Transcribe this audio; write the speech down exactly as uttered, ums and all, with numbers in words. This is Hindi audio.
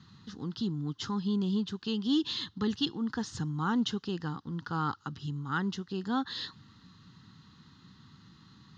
उनकी मूंछों ही नहीं झुकेगी बल्कि उनका सम्मान झुकेगा, उनका अभिमान झुकेगा।